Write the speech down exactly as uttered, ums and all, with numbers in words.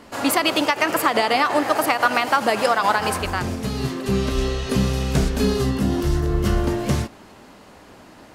bisa ditingkatkan kesadarannya untuk kesehatan mental bagi orang-orang di sekitar.